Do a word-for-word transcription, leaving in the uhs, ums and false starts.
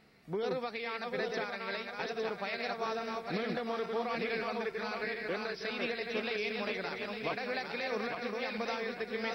வேறு வகையான பிரச்சாரங்களை அல்லது ஒரு பயங்கரவாதம் மீண்டும் ஒரு போராளிகள் வந்திருக்கிறார்கள் என்ற செய்திகளை சொல்ல ஏன் முனைகிறார்கள்? வடகிழக்கிலே ஒரு லட்சத்தி ஐம்பதாயிரத்துக்கு மேல்